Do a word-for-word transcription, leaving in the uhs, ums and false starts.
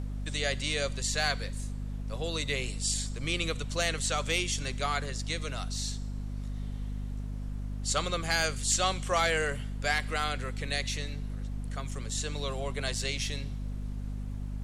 to the idea of the Sabbath, the holy days, the meaning of the plan of salvation that God has given us. Some of them have some prior background or connection, or come from a similar organization.